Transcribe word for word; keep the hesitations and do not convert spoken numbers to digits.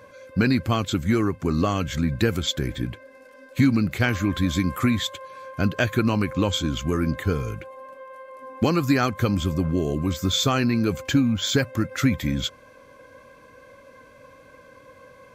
Many parts of Europe were largely devastated. Human casualties increased and economic losses were incurred. One of the outcomes of the war was the signing of two separate treaties